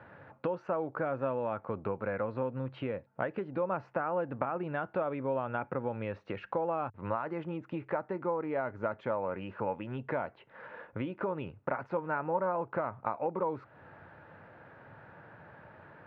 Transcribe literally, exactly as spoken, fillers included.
To sa ukázalo ako dobré rozhodnutie. Aj keď doma stále dbali na to, aby bola na prvom mieste škola, v mládežníckych kategóriách začal rýchlo vynikať. Výkony, pracovná morálka a obrovská